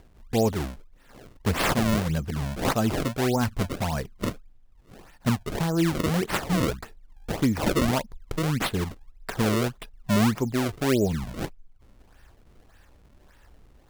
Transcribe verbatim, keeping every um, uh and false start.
body, the feeling of an insatiable appetite, and carries in its head two slop-pointed, curved, movable horns.